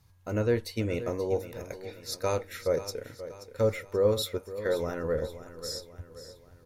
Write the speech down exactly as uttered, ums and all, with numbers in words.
Another teammate on the Wolfpack, Scott Schweitzer, coached Brose with the Carolina Railhawks.